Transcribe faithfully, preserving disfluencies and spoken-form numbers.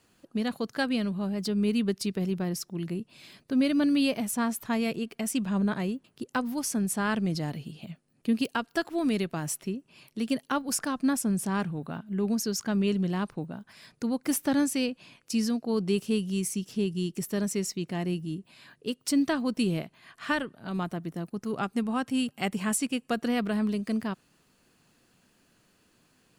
मेरा खुद का भी अनुभव है, जब मेरी बच्ची पहली बार स्कूल गई तो मेरे मन में ये एहसास था या एक ऐसी भावना आई कि अब वो संसार में जा रही है, क्योंकि अब तक वो मेरे पास थी लेकिन अब उसका अपना संसार होगा, लोगों से उसका मेल मिलाप होगा, तो वो किस तरह से चीज़ों को देखेगी, सीखेगी, किस तरह से स्वीकारेगी, एक चिंता होती है हर माता पिता को। तो आपने बहुत ही ऐतिहासिक एक पत्र है अब्राहम लिंकन का